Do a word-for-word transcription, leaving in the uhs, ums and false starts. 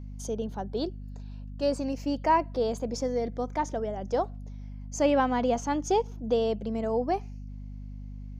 serie infantil, que significa que este episodio del podcast lo voy a dar yo. Soy Eva María Sánchez, de Primero V.